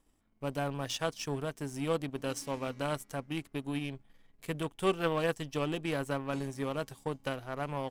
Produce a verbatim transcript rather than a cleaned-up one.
و در مشهد شهرت زیادی به دست آورده است تبریک بگوییم که دکتر روایت جالبی از اولین زیارت خود در حرم